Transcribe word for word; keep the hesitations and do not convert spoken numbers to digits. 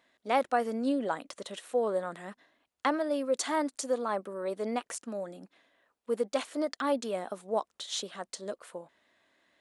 Led by the new light that had fallen on her, Emily returned to the library the next morning with a definite idea of what she had to look for.